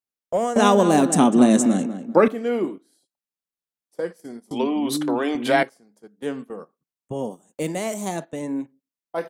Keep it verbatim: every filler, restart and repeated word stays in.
on our laptop last night. Breaking news. Texans lose Kareem Jackson to Denver. Boy, and that happened like